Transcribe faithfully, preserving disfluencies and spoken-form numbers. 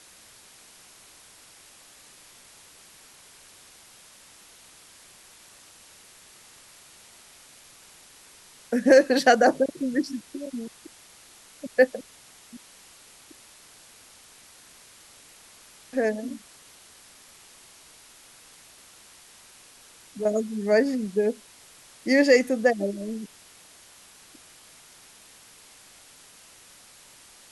Já dá para substituir. É, nossa, imagina. E o jeito dela?